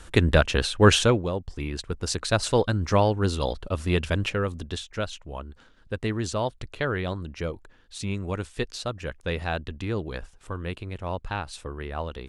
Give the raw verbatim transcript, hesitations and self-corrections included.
and Duchess were so well pleased with the successful and droll result of the adventure of the Distressed One that they resolved to carry on the joke, seeing what a fit subject they had to deal with for making it all pass for reality.